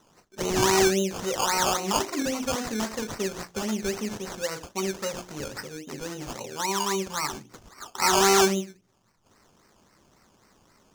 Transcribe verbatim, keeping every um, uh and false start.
And we are not going to be into our semester to stay in business. This is our twenty-first year, so we've been doing this a long, long time. Um,